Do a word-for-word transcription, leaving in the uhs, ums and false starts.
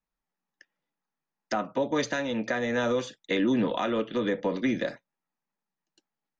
Tampoco están encadenados el uno al otro de por vida.